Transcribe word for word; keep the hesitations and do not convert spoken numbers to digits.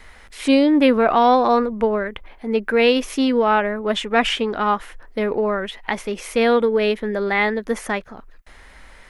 Soon they were all on board, and the grey sea water was rushing off their oars as they sailed away from the land of the Cyclops.